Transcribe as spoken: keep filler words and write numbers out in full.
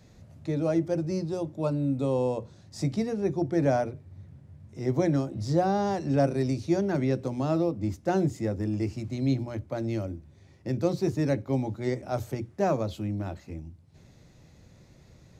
quedó ahí perdido cuando se quiere recuperar. Eh, bueno, ya la religión había tomado distancia del legitimismo español. Entonces era como que afectaba su imagen.